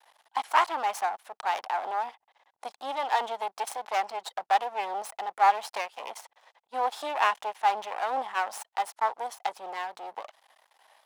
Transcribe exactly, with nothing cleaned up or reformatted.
"I flatter myself," replied Elinor, "that even under the disadvantage of better rooms and a broader staircase, you will hereafter find your own house as faultless as you now do this."